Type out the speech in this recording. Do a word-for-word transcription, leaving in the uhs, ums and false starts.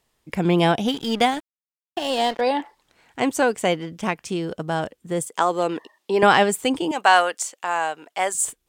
coming out. Hey, Ida. Hey, Andrea. I'm so excited to talk to you about this album. You know, I was thinking about um, as